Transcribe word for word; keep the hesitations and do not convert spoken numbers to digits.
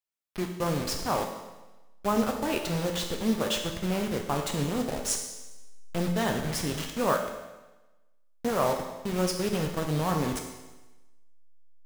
Duke William spoke, won a fight in which the English were commanded by two nobles, and then besieged York. Harold, he was waiting for the Normans